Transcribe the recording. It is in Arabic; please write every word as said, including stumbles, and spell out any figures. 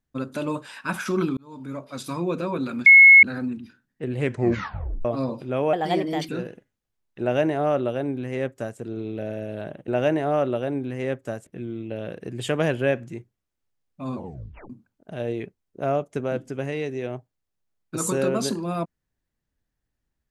ولا بتاع اللي هو عارف الشغل اللي هو بيرقص ده، هو ده ولا مش الاغاني دي؟ الهيب هوب. اه اه اللي هو الاغاني مش بتاعت ده. الاغاني اه الاغاني اللي هي بتاعت ال الاغاني اه الاغاني اللي هي بتاعت ال... اللي شبه الراب دي. اه ايوه. اه بتبقى بتبقى هي دي اه. انا بس كنت ب... بسمع